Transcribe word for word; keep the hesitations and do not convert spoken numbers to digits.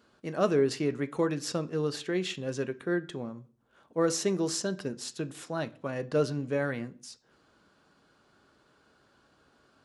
In others, he had recorded some illustration as it occurred to him, or a single sentence stood flanked by a dozen variants.